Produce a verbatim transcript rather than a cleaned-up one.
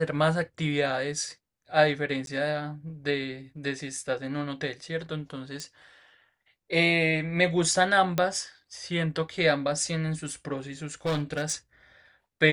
hacer más actividades a diferencia de, de si estás en un hotel, ¿cierto? Entonces, eh, me gustan ambas, siento que ambas tienen sus pros y sus contras,